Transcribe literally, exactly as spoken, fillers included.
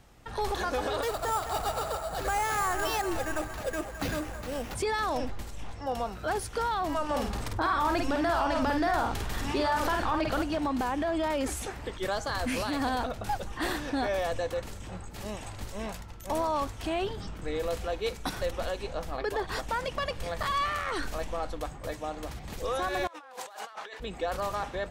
Aku kemakan itu. Bayangin. Aduh, aduh, aduh, aduh. Silau. Mom, let's go. Mom. Ah, Onyx bandel, Onyx bandel. Hilangkan Onyx-Onyx yang membandel, guys. Kira satu lah. Eh, ada ada. Oke. Reload lagi, tembak lagi. Oh, bentar, panik, panik. Ah. Like banget coba, like banget coba. Sama-sama. Minggar ora kabeh.